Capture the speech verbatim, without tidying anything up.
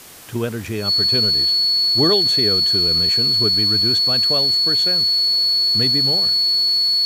to energy opportunities. World C O two emissions would be reduced by twelve percent, maybe more.